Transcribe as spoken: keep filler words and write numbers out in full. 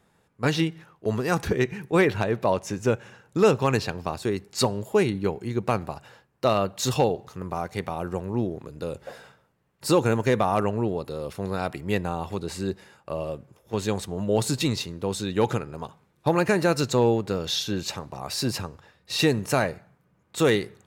没关系，我们要对未来保持着乐观的想法，所以总会有一个办法的之后可能把它可以把它融入我们的之后可能可以把它融入我的风筝 App 里面啊，或者是呃，或是用什么模式进行都是有可能的嘛。好，我们来看一下这周的市场吧。市场现在最